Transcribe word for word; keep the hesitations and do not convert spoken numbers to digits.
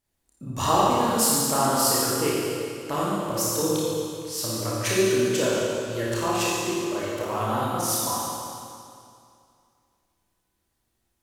भाविनः सन्तानस्य कृते तान् प्रस्तोतुं, संरक्षयितुं च यथाशक्ति प्रयतमानाः स्मः।